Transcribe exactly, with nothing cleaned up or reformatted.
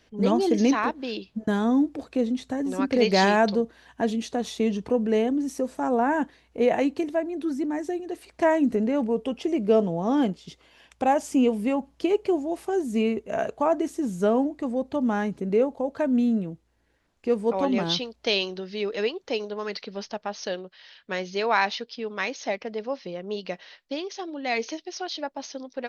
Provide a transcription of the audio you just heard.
Nem Nossa, ele ele nem. pe- sabe? Não, porque a gente está Não acredito. desempregado, a gente está cheio de problemas, e se eu falar, é aí que ele vai me induzir mais ainda a ficar, entendeu? Eu tô te ligando antes para assim, eu ver o que que eu vou fazer, ah, qual a decisão que eu vou tomar, entendeu? Qual o caminho que eu vou Olha, eu tomar. te entendo, viu? Eu entendo o momento que você está passando, mas eu acho que o mais certo é devolver, amiga. Pensa, mulher, se a pessoa estiver passando por